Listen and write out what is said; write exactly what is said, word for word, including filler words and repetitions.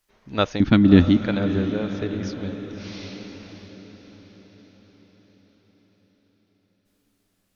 Nascer em família rica, né? Às vezes seria isso mesmo.